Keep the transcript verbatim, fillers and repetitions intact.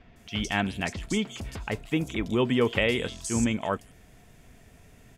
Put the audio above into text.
G Ms next week. I think it will be okay, assuming our